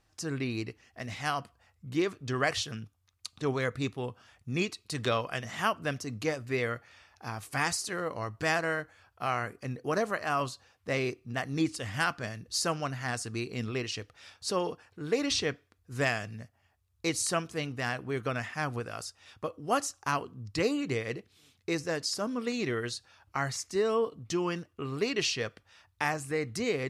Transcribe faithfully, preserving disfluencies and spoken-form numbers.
to lead and help give direction to where people need to go and help them to get there uh, faster or better, or and whatever else they that needs to happen. Someone has to be in leadership. So leadership then, it's something that we're going to have with us. But what's outdated is that some leaders are still doing leadership as they did